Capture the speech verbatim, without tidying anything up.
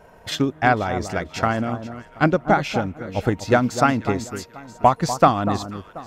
allies like China and the passion of its young scientists, Pakistan is